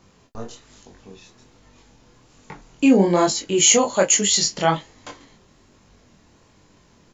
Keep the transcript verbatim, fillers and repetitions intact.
И у нас еще хочу сестра.